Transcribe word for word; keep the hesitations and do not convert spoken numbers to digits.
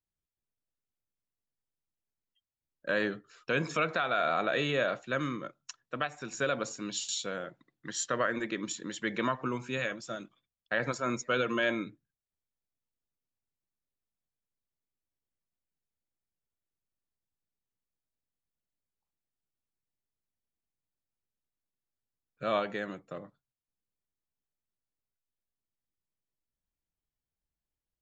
ايوه. طب انت اتفرجت على على اي افلام تبع السلسله، بس مش مش تبع اند جيم، مش مش بيتجمعوا كلهم فيها، يعني مثلا حاجات مثلا سبايدر مان. اه جامد طبعا.